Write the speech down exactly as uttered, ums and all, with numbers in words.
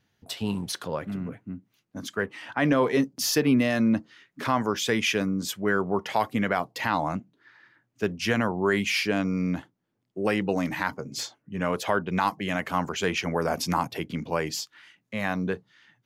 teams collectively. Mm-hmm. That's great. I know it, sitting in conversations where we're talking about talent, the generation labeling happens. You know, it's hard to not be in a conversation where that's not taking place. And